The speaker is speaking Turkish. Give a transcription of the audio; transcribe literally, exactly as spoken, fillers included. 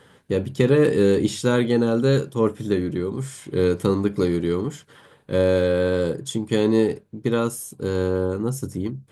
Ya bir kere e, işler genelde torpille yürüyormuş, e, tanıdıkla yürüyormuş. E, çünkü hani biraz e, nasıl diyeyim?